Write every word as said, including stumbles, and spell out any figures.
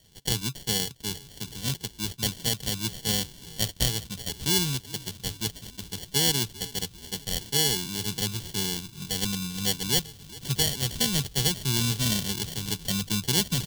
традиция, то есть у нас есть большая традиция рассказов на сочельницах, рождественских историй, в которых все хорошо, и уже традиции довольно много лет. Хотя вообще, надо сказать, что я не знаю, если вдруг там это интересно,